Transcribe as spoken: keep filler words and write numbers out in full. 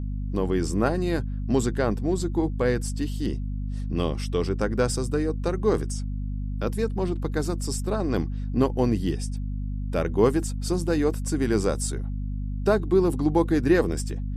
Новые знания, музыкант музыку, поэт стихи. Но что же тогда создает торговец? Ответ может показаться странным, но он есть. Торговец создает цивилизацию. Так было в глубокой древности,